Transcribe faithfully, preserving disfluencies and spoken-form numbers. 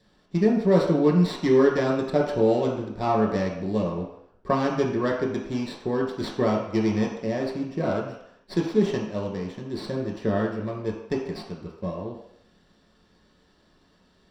He then thrust a wooden skewer down the touch hole into the powder bag below, primed and directed the piece towards the scrub, giving it, as he judged, sufficient elevation to send the charge among the thickest of the foe.